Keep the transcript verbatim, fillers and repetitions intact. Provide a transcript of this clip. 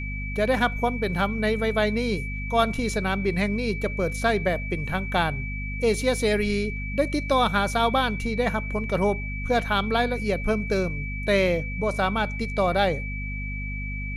จะได้รับความเป็นธรรมในไวๆนี้ก่อนที่สนามบินแห่งนี้จะเปิดใช้แบบเป็นทางการเอเชียเสรีได้ติดต่อหาชาวบ้านที่ได้รับผลกระทบเพื่อถามรายละเอียดเพิ่มเติมแต่บ่สามารถติดต่อได้